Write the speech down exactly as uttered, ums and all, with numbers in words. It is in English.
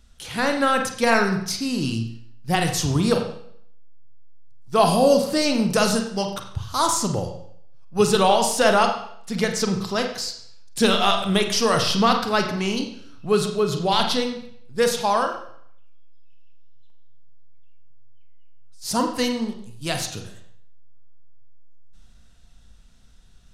cannot guarantee that it's real. The whole thing doesn't look possible. Was it all set up to get some clicks? To uh, make sure a schmuck like me was, was watching this horror? Something yesterday